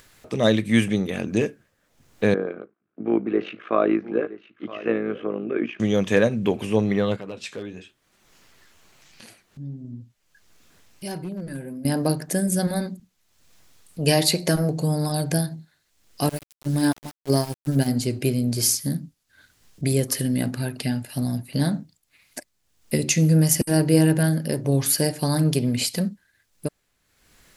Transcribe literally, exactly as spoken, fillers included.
Aylık yüz bin geldi. Ee, bu bileşik faizle iki senenin sonunda üç milyon T L'den dokuz on milyona kadar çıkabilir. Hmm. Ya bilmiyorum. Yani baktığın zaman gerçekten bu konularda araştırma yapmak lazım bence birincisi. Bir yatırım yaparken falan filan. E, çünkü mesela bir ara ben e, borsaya falan girmiştim.